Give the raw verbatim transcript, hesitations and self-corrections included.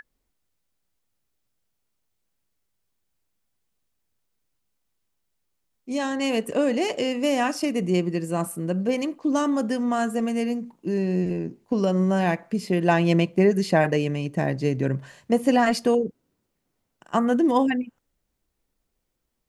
Yani evet öyle e, veya şey de diyebiliriz aslında. Benim kullanmadığım malzemelerin e, kullanılarak pişirilen yemekleri dışarıda yemeyi tercih ediyorum. Mesela işte o, anladın mı? O hani